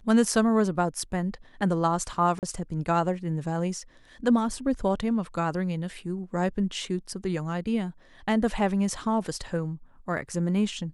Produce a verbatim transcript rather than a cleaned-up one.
When the summer was about spent, and the last harvest had been gathered in the valleys, the master bethought him of gathering in a few ripened shoots of the young idea, and of having his harvest home, or examination,